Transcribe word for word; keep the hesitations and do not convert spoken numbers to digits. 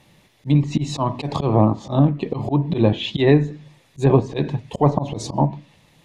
mille six cent quatre-vingt-cinq route de la Chiéze, zéro sept, trois cent soixante